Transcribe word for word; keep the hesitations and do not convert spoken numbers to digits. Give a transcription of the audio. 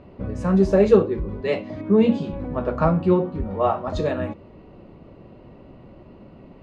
さんじゅっさい以上ということで、雰囲気、また環境っていうのは間違いない。